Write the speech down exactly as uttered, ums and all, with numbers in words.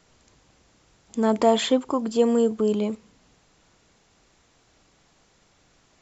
надо ошибку где мы были